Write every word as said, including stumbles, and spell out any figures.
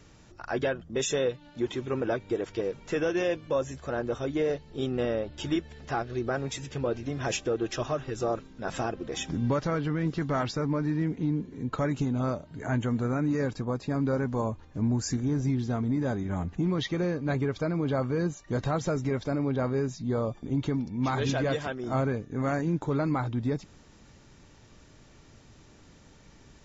اگر بشه یوتیوب رو ملاک گرفت که تعداد بازدید کننده های این کلیپ تقریبا اون چیزی که ما دیدیم هشتاد و چهار هزار نفر بودش. با توجه به اینکه برصد ما دیدیم این, این کاری که اینا انجام دادن یه ارتباطی هم داره با موسیقی زیرزمینی در ایران. این مشکل نگرفتن مجوز یا ترس از گرفتن مجوز یا اینکه محدودیت، آره، و این کلا محدودیت